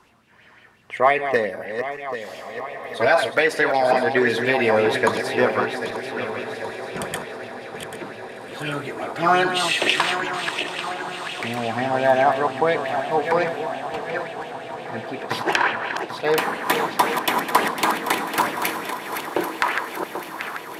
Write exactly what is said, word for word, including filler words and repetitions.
It's right there. It's right there. So that's basically why I wanted to do this video, is because it's different. So get my punch. And we'll hammer that out real quick, hopefully. And keep it safe.